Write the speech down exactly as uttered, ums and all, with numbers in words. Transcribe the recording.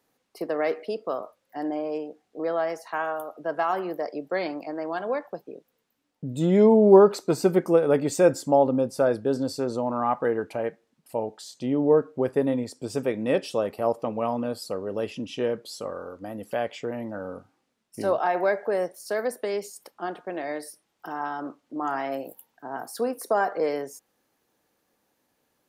to the right people, and they realize how the value that you bring, and they want to work with you. Do you work specifically, like you said, small to mid-sized businesses, owner-operator type folks? Do you work within any specific niche, like health and wellness or relationships or manufacturing? Or So I work with service-based entrepreneurs. Um, my uh, sweet spot is